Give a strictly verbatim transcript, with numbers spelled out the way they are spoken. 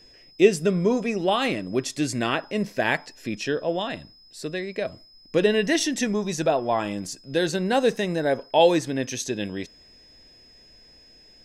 is the movie Lion, which does not, in fact, feature a lion. So there you go. But in addition to movies about lions, there's another thing that I've always been interested in researching.